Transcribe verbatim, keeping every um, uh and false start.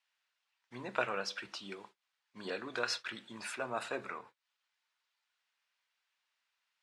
Mi ne parolas pri tio, mi aludas pri inflama febro.